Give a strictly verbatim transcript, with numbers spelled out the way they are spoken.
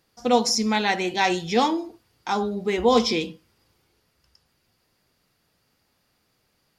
próxima la de Gaillon-Aubevoye.